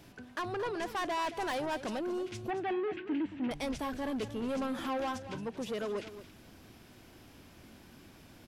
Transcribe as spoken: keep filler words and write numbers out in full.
amma nan na fada tana yiwa kamar ni kun ga list list na yan takarar da ke neman hawa babban kujerar